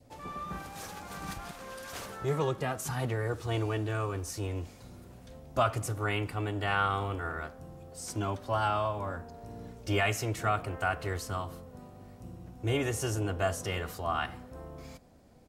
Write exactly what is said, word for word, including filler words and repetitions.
You ever looked outside your airplane window and seen buckets of rain coming down, or a snowplow, or de-icing truck, and thought to yourself, maybe this isn't the best day to fly?